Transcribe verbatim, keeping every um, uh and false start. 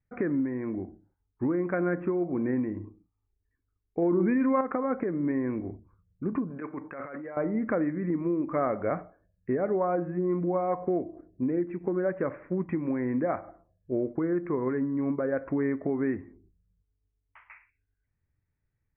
Kabaka Emmengo lwenkana ky'obunene. Olubiri lwa Kabaka Emmengo lutudde ku ttaka lya yiika bibiri mu nkaaga era lwazimbwako n'ekikomera kya fuuti mwenda okwetooloola ennyumba ya Twekobe.